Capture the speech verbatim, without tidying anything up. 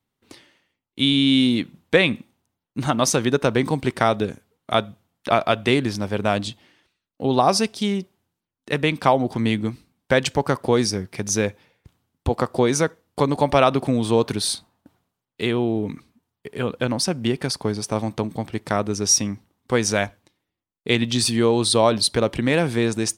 E, bem, a nossa vida tá bem complicada, a, a, a deles, na verdade. O Lazo é que é bem calmo comigo, pede pouca coisa, quer dizer, pouca coisa quando comparado com os outros. Eu, eu, eu não sabia que as coisas estavam tão complicadas assim. Pois é, ele desviou os olhos pela primeira vez da,